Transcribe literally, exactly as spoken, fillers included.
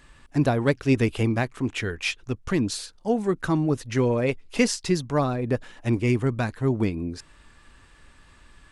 And directly they came back from church, the prince, overcome with joy, kissed his bride and gave her back her wings.